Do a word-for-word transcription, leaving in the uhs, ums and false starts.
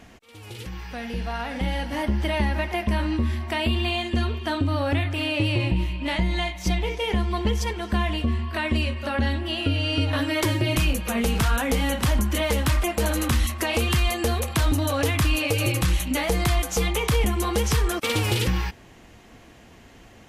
பழிவாழ பத்ரவட்டகம் கையிலேந்தும் தம்போரட்டே நல்ல செடி திரும்பும் சென்னு காளி களி தொடங்கி அங்கனகரி பழிவாழ பத்ரவட்டகம் கையிலேந்தும் தம்போரட்டே நல்ல செடி திரும்பும் சென்னு